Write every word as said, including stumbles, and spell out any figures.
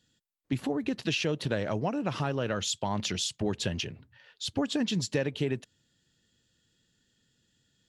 Before we get to the show today, I wanted to highlight our sponsor, Sports Engine. Sports Engine's dedicated to